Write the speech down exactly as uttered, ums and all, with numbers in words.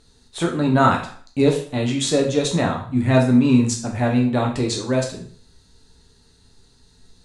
Certainly not, if, as you said just now, you have the means of having Dantes arrested.